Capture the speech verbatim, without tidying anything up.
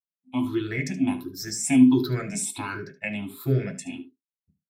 of related methods is simple to understand and informative.